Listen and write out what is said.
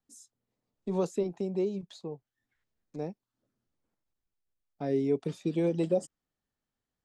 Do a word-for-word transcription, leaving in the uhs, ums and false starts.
e você entender Y, né? Aí eu prefiro ligação.